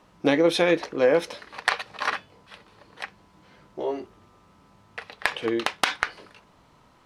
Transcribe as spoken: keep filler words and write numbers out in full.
Negative side, left. One, two,